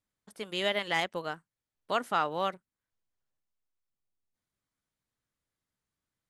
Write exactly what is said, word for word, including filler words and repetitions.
Justin Bieber en la época. Por favor.